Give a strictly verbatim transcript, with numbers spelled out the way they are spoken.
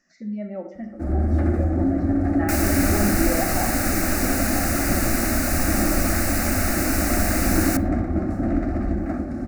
身边没有趁手的工具，我们是很难用也好。